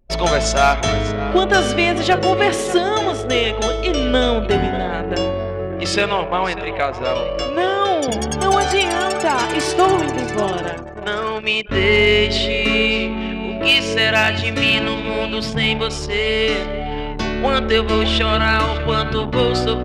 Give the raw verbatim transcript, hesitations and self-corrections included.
Conversar, conversar. Quantas vezes já conversamos, nego, e não deu em nada. Isso é normal entre casal. Não, não adianta, estou indo embora. Não me deixe, o que será de mim no mundo sem você? Quanto eu vou chorar, o quanto vou sofrer.